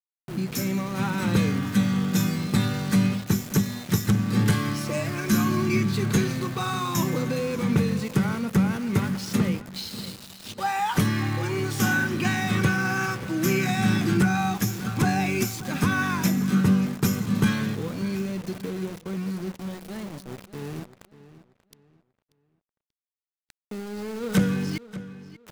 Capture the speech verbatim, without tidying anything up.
You came alive. Said I'm gonna get your crystal ball. Well, babe, I'm busy trying to find my mistakes. Well, when the sun came up, we had no place to hide. When you had to tell your friends that my things were good.